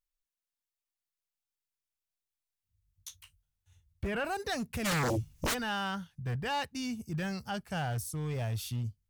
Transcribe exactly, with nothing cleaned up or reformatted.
Ferarren dankali yana da daɗi idan aka soya shi.